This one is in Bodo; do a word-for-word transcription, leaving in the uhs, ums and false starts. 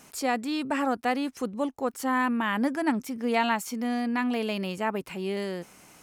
मिथिया दि भारतारि फुटबल क'चआ मानो गोनांथि गैयालासेनो नांलायलायनाय जाबाय थायो!